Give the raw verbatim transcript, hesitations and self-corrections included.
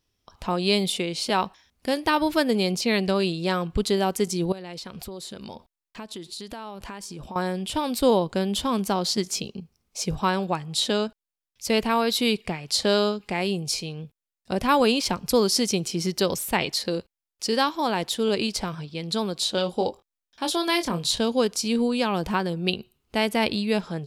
讨厌学校，跟大部分的年轻人都一样，不知道自己未来想做什么。他只知道他喜欢创作跟创造事情，喜欢玩车，所以他会去改车、改引擎。而他唯一想做的事情其实只有赛车，直到后来出了一场很严重的车祸。他说那一场车祸几乎要了他的命，待在医院很